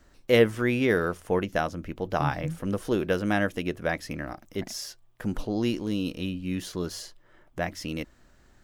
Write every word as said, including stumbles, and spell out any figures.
Every year, forty thousand people die mm-hmm. from the flu. It doesn't matter if they get the vaccine or not. It's right. completely a useless vaccine. It,